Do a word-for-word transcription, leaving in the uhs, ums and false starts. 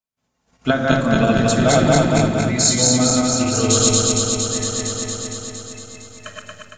Planta convencional con rizomas fibrosos.